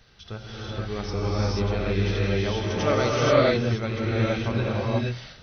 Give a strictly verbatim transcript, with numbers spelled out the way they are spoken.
To była słowa, jeżeli ja wczoraj, wczoraj,